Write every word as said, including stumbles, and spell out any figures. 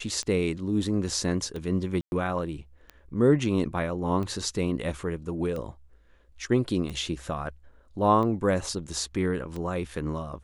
she stayed, losing the sense of individuality, merging it by a long-sustained effort of the will, drinking, as she thought, long breaths of the spirit of life and love.